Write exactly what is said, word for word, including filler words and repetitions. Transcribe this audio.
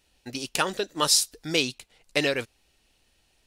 the accountant must make in a